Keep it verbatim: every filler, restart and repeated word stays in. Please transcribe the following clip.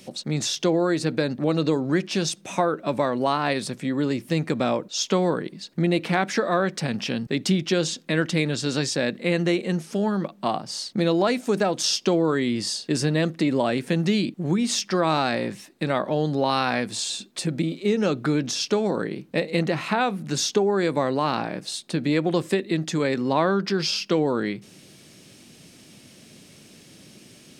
I mean, stories have been one of the richest part of our lives if you really think about stories. I mean, they capture our attention, they teach us, entertain us, as I said, and they inform us. I mean, a life without stories is an empty life indeed. We strive in our own lives to be in a good story and to have the story of our lives to be able to fit into a larger story.